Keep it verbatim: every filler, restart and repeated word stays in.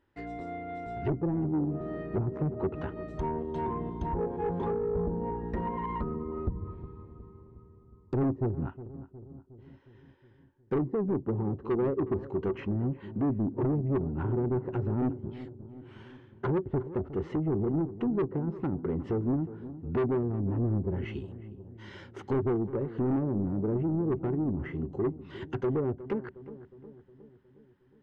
Ibrahim Yakub Gupta. Princezna. Princezny pohádkové i ty skutečné bydlí objeví v náhradech a zámcích. Ale představte si, že jedna tuze krásná princezna bydlela na nádraží. V Kozoutech na malém nádraží měli parní mašinku a ta byla tak